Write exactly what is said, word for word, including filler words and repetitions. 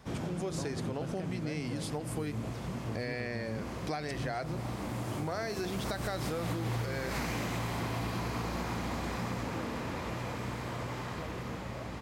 com vocês, que eu não combinei isso, não foi é, planejado, mas a gente tá casando... É,